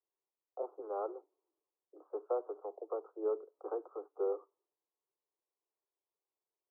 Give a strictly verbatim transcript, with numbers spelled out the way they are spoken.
En finale, il fait face à son compatriote Greg Foster.